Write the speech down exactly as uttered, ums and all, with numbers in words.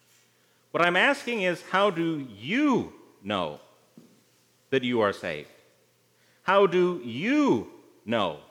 What I'm asking is, how do you know that you are saved? How do you know